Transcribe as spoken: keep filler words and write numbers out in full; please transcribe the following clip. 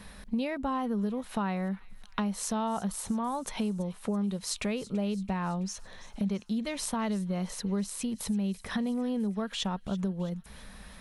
Nearby the little fire, I saw a small table formed of straight-laid boughs, and at either side of this were seats made cunningly in the workshop of the wood.